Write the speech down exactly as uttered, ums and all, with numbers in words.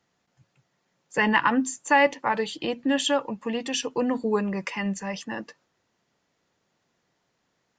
Seine Amtszeit war durch ethnische und politische Unruhen gekennzeichnet.